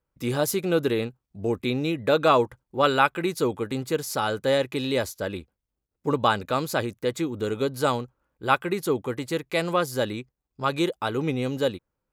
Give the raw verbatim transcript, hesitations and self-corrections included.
इतिहासीक नदरेन बोटींनी डग आउट वा लांकडी चौकटींचेर साल तयार केल्लीं आसतालीं, पूण बांदकाम साहित्याची उदरगत जावन लांकडी चौकटीचेर कॅनव्हास जाली, मागीर आल्युमिनियम जाली.